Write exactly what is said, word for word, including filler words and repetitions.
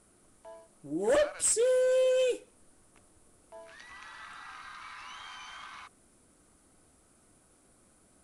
Whoopsie!